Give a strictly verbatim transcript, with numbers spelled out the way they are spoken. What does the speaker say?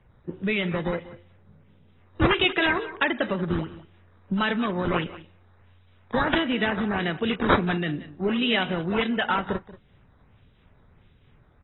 விழுந்தது. இனி கேட்கலாம் அடுத்த பகுதி, மர்ம ஓலை. ராஜாதி ராஜனான புலிகேசி மன்னன் ஒல்லியாக உயர்ந்த ஆக்கிர